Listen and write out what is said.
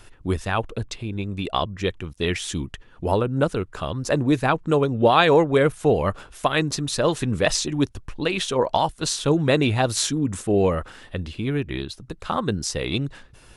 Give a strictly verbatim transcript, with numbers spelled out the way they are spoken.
without attaining the object of their suit, while another comes, and without knowing why or wherefore, finds himself invested with the place or office so many have sued for. And here it is that the common saying,